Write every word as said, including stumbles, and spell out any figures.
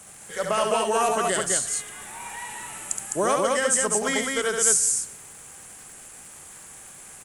about what we're up against. We're up against the belief that it's